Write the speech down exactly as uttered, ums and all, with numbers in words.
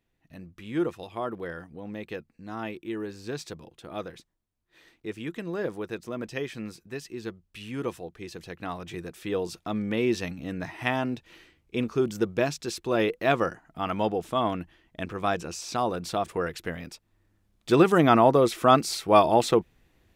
and beautiful hardware will make it nigh irresistible to others. If you can live with its limitations, this is a beautiful piece of technology that feels amazing in the hand, includes the best display ever on a mobile phone, and provides a solid software experience. Delivering on all those fronts while also